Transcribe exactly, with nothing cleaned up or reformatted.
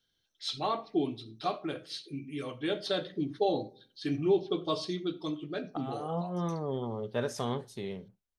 Smartphones und Tablets in ihrer derzeitigen Form sind nur für passive Konsumenten brauchbar. Ah, interessante.